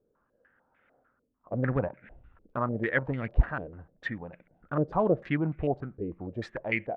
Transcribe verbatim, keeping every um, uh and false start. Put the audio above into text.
I'm going to win it. And I'm going to do everything I can to win it. And I told a few important people just to aid that